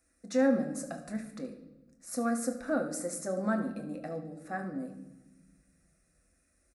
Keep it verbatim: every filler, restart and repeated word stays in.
The Germans are thrifty, so I suppose there's still money in the Elbel family.